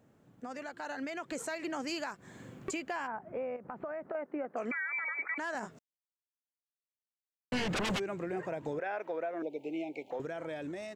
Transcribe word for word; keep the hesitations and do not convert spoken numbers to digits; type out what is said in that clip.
No dio la cara, al menos que salga y nos diga, chica, eh, pasó esto, esto y esto. No, nada. También tuvieron problemas para cobrar, cobraron lo que tenían que cobrar realmente.